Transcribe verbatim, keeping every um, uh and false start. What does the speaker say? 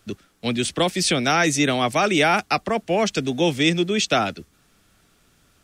onde os profissionais irão avaliar a proposta do governo do estado.